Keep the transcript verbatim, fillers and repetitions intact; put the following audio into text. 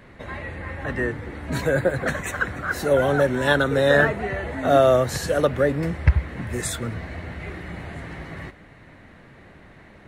I did. So on Atlanta, man, yeah, uh, celebrating this one.